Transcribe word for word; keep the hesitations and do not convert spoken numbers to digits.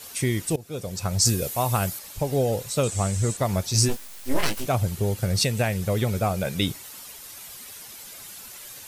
去做各种尝试的，包含透过社团或干嘛，其实你会提到很多可能现在你都用得到的能力。